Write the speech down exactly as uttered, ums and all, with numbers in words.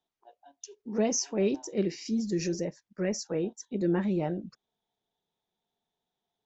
Braithwaite est le fils de Joseph Braithwaite et de Mary Ann.